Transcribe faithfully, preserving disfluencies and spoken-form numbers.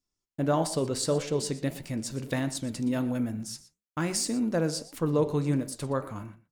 and also the social significance of advancement in young women's, I assume that is for local units to work on.